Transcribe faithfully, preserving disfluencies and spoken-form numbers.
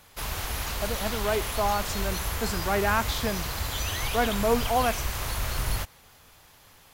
having, having right thoughts, and then, listen, right action, right emotion, all that